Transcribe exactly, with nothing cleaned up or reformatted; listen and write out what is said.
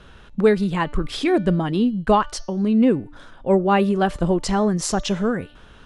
Where he had procured the money, Gott only knew, or why he left the hotel in such a hurry.